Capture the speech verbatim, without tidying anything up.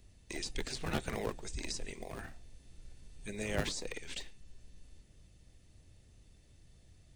these because we're not going to work with these anymore, and they are saved.